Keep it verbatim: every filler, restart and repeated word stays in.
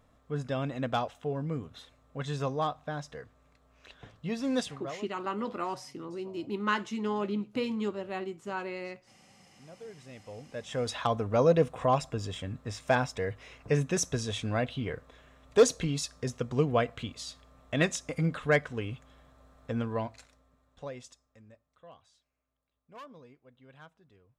was done in about four moves, which is a lot faster. Using this uscirà l'anno prossimo, quindi mi immagino l'impegno per realizzare. Another example that shows how the relative cross position is faster is this position right here. This piece is the blue-white piece, and it's incorrectly in the wrong placed in the cross. Normally, what you would have to do